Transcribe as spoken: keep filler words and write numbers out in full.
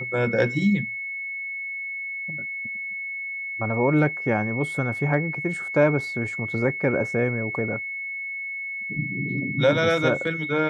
ده ده قديم. ما انا بقول لك يعني، بص انا في حاجات كتير شفتها بس مش متذكر اسامي وكده. لا لا لا، بس ده الفيلم ده